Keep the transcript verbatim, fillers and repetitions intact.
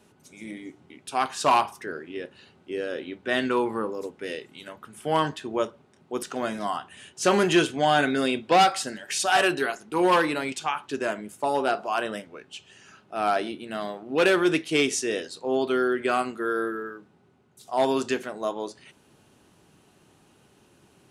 you, you talk softer, you, you, you bend over a little bit, you know, conform to what what's going on. Someone just won a million bucks and they're excited, they're at the door, you know, you talk to them, you follow that body language. Uh, you, you know, whatever the case is, older, younger, all those different levels.